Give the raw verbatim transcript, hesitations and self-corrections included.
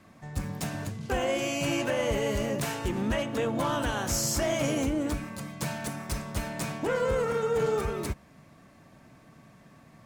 Baby, you make me wanna sing.